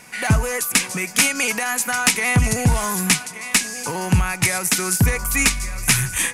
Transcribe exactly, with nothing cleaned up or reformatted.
That waist, making me dance now, I can't move on. Oh, my girl so sexy.